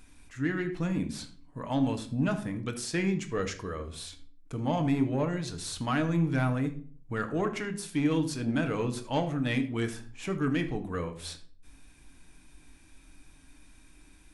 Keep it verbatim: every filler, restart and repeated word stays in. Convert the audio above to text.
Dreary plains, where almost nothing but sagebrush grows. The Maumee waters a smiling valley, where orchards, fields, and meadows alternate with sugar maple groves.